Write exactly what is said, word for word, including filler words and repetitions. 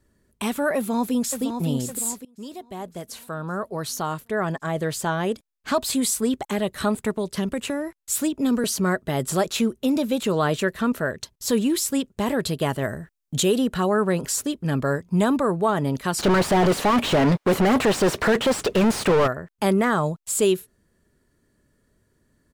Ever-evolving sleep Evolving needs. Sleep. Need a bed that's firmer or softer on either side? Helps you sleep at a comfortable temperature? Sleep Number Smart Beds let you individualize your comfort, so you sleep better together. J D Power ranks Sleep Number number one in customer satisfaction with mattresses purchased in-store. And now, save